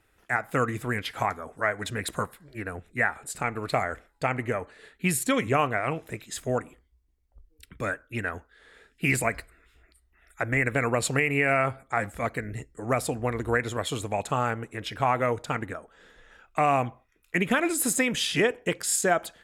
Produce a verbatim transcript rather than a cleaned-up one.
at thirty-three in Chicago, right? Which makes perfect, you know, yeah, it's time to retire. Time to go. He's still young. I don't think he's forty. But, you know, he's like, I main event of WrestleMania. I fucking wrestled one of the greatest wrestlers of all time in Chicago. Time to go. Um, and he kind of does the same shit, except